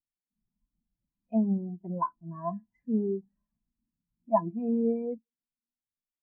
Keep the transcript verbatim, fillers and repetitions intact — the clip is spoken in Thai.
เองเป็นหลักนะคืออย่างที่